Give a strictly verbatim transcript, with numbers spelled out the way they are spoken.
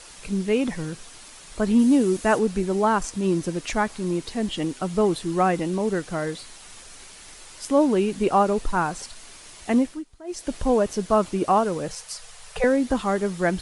conveyed her, but he knew that would be the last means of attracting the attention of those who ride in motor cars. Slowly the auto passed, and if we place the poets above the autoists, carried the heart of Rem